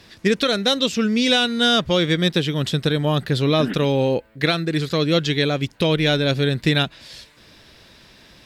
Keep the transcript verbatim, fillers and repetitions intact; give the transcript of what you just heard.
Direttore, andando sul Milan, poi ovviamente ci concentreremo anche sull'altro grande risultato di oggi, che è la vittoria della Fiorentina